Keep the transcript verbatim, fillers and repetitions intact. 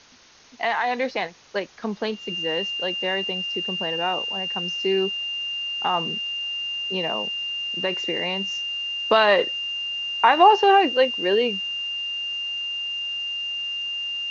And I understand, like, complaints exist. Like, there are things to complain about when it comes to, um, you know, the experience. But I've also had, like, really